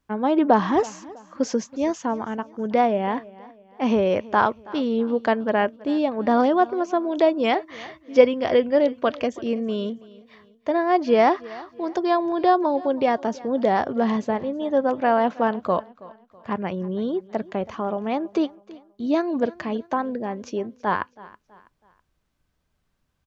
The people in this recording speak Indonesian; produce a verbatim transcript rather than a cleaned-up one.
Ramai dibahas, khususnya sama anak muda ya. Eh, tapi bukan berarti yang udah lewat masa mudanya, jadi nggak dengerin podcast ini. Tenang aja, untuk yang muda maupun di atas muda, bahasan ini tetap relevan kok. Karena ini terkait hal romantik yang berkaitan dengan cinta.